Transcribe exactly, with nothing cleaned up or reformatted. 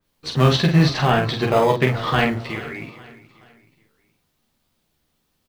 most of his time to developing Heim theory.